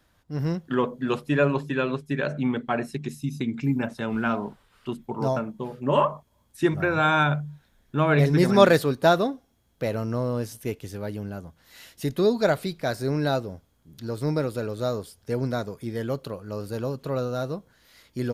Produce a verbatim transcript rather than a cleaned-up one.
Ujú. Lo- los tiras, los tiras, los tiras, y me parece que sí se inclina hacia un lado. Entonces, por lo No, tanto, ¿no? Siempre no. da. No, a ver, El explícame. mismo resultado, pero no es de que se vaya a un lado. Si tú graficas de un lado los números de los dados de un lado y del otro los del otro lado y